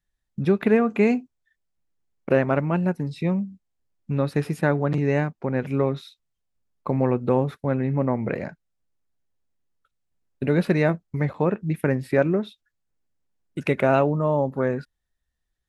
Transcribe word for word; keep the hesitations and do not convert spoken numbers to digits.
Yo creo que para llamar más la atención, no sé si sea buena idea ponerlos como los dos con el mismo nombre ya. Creo que sería mejor diferenciarlos y que cada uno, pues,